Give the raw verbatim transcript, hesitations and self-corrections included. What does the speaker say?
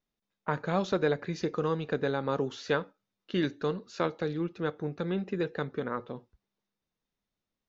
A causa della crisi economica della Marussia, Kilton salta gli ultimi appuntamenti del campionato.